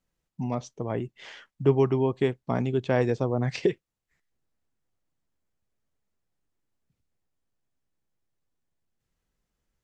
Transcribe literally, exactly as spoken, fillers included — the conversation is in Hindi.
मस्त भाई। डुबो डुबो के पानी को चाय जैसा बना के।